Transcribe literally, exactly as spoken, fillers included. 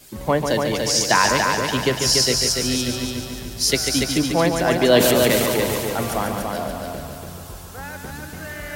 Points, I'd be ecstatic. If he gets sixty, sixty-two points, I'd be like, okay, cool, I'm fine with that.